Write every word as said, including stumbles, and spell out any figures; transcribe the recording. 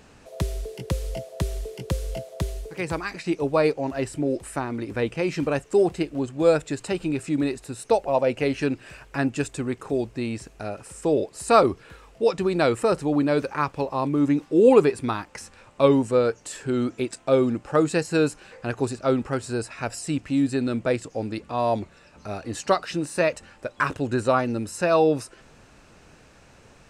Okay, so I'm actually away on a small family vacation, but I thought it was worth just taking a few minutes to stop our vacation and just to record these uh, thoughts. So, what do we know? First of all, we know that Apple are moving all of its Macs over to its own processors, and of course its own processors have C P Us in them based on the ARM uh, instruction set that Apple designed themselves.